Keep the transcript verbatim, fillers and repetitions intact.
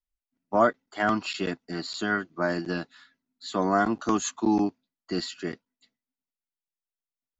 Bart Township is served by the Solanco School District.